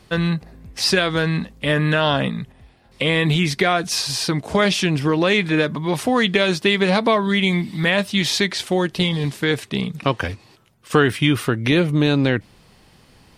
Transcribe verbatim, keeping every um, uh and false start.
seven, and nine. And he's got some questions related to that. But before he does, David, how about reading Matthew six, fourteen, and fifteen? Okay. For if you forgive men their